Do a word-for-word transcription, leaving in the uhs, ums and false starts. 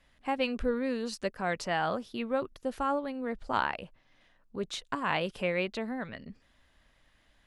Having perused the cartel, he wrote the following reply, which I carried to Hermann.